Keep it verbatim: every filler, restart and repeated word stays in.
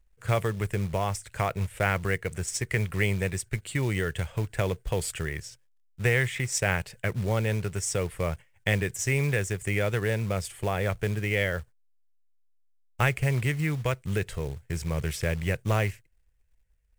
covered with embossed cotton fabric of the sickened green that is peculiar to hotel upholsteries. There she sat at one end of the sofa, and it seemed as if the other end must fly up into the air. "I can give you but little," his mother said, "yet life